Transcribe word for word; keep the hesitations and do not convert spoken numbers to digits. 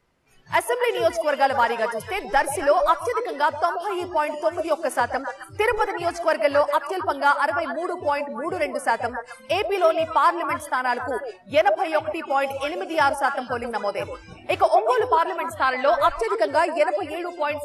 Assembly నియోజకవర్గాల వారీగా చూస్తే దర్శిలో అత్యధికంగా తొంభై పాయింట్ తొమ్మిది ఒక్క శాతం, తిరుపతి నియోజకవర్గంలో అత్యల్పంగా అరవై మూడు పాయింట్ మూడు రెండు శాతం, ఏపీలోని పార్లమెంట్ స్థానాలకు ఎనభై ఒకటి పాయింట్ ఎనిమిది ఆరు శాతం పోలింగ్ నమోదైంది. ఇక ఒంగోలు పార్లమెంట్ స్థానంలో అత్యధికంగా ఎనభై ఏడు పాయింట్